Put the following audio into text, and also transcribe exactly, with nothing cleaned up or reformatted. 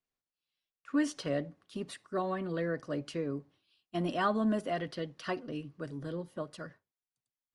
Twisted keeps growing lyrically too, and the album is edited tightly with little filter.